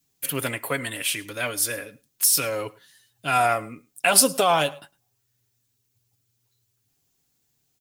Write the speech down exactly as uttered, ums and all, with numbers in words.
with an equipment issue, but that was it. So um, I also thought